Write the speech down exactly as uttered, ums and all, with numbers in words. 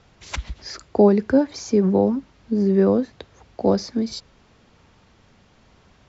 сколько всего звезд в космосе